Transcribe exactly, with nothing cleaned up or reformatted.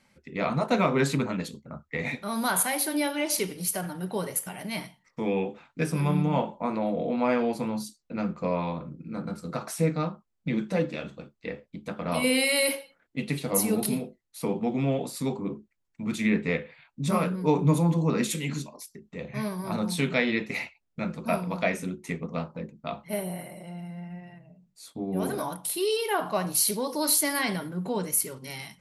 いや、あなたがアグレッシブなんでしょってなって。うん、まあ、最初にアグレッシブにしたのは向こうですからね。そう。で、そうのまんん。ま、あの、お前をその、なんか、な、なんつうか、学生がに訴えてやるとか言って、言ったから、ええ言ってきたから、もう強気。僕も、そう、僕もすごくブチ切れて、じゃあ、うんうん。お望むところで一緒に行くぞつって言って、うんうあの、仲んうん。介入れて、なんとか和うんうん。解するっていうことがあったりとか、へえ。いや、でもそう。明らかに仕事をしてないのは向こうですよね。